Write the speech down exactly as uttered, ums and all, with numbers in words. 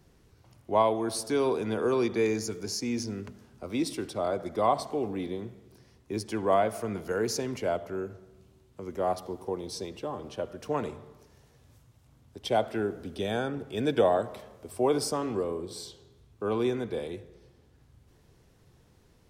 While we're still in the early days of the season of Eastertide, the gospel reading is derived from the very same chapter of the Gospel according to Saint John, chapter twenty. The chapter began in the dark, before the sun rose, early in the day,